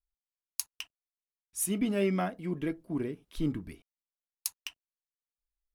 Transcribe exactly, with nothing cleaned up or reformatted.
Simbi Nyaima yudre kure Kindu be?